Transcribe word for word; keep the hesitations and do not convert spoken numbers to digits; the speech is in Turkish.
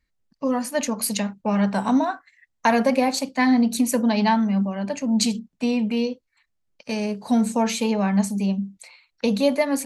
Orası da çok sıcak bu arada ama arada gerçekten hani kimse buna inanmıyor bu arada. Çok ciddi bir e, konfor şeyi var, nasıl diyeyim. Ege'de mesela